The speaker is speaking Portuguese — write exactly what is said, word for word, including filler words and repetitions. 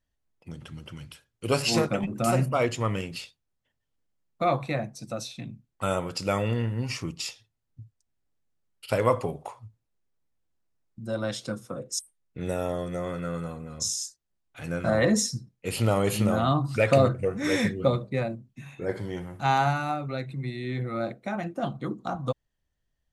Muito, muito, muito. Eu tô assistindo Pô, até muito Capitão. sci-fi ultimamente. Qual que é que você tá assistindo? Ah, vou te dar um, um chute. Saiu há pouco. The Last of Us. Não, não, não, não, não. Ainda não. É esse? Esse não, esse não. Não? Black Qual, Mirror, Black Mirror, qual que é? Black Mirror. Ah, Black Mirror. É. Cara, então, eu adoro.